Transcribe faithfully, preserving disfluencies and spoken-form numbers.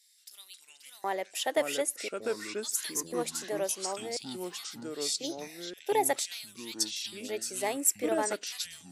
ale przede ale wszystkim, przede wszystkim z miłości do rozmowy i miłości do rozmowy, które zaczynają żyć, żyć zainspirowane